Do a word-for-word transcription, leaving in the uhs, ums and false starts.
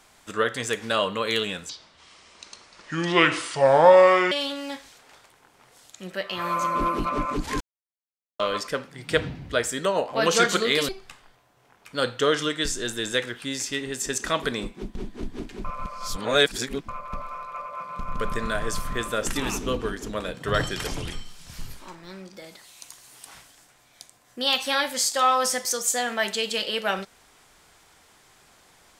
the director, he's like, no, no aliens. He was like, fine. You put aliens in the movie. Oh, he kept, he kept like saying, no, I want you to put aliens. No, George Lucas is the executive. He's his his company. But then uh, his his uh, Steven Spielberg is the one that directed the movie. Oh man, he's dead. Me, I can't wait for Star Wars Episode Seven by J J Abrams.